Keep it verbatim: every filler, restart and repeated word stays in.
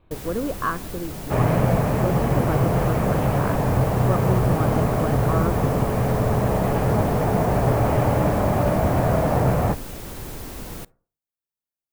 Like, what do we actually want? What does the budget look like that? What we want, like, what our